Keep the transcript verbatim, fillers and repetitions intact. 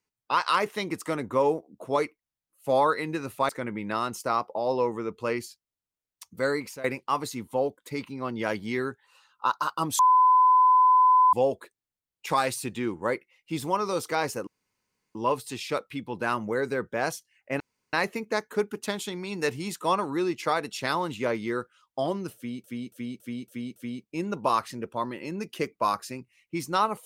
I, I think it's going to go quite far into the fight. It's going to be nonstop all over the place. Very exciting. Obviously, Volk taking on Yair. I, I, I'm so Volk tries to do, right? He's one of those guys that loves to shut people down where they're best. And I think that could potentially mean that he's going to really try to challenge Yair on the feet, feet, feet, feet, feet, feet, in the boxing department, in the kickboxing. He's not